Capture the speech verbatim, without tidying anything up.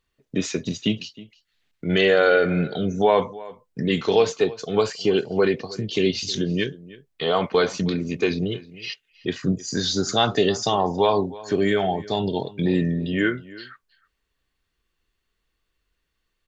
des statistiques, mais euh, on voit les grosses têtes, on voit ce qui, on voit les personnes qui réussissent le mieux. Et là, on pourrait cibler les États-Unis. Et faut- ce ce serait intéressant à voir ou curieux à entendre les lieux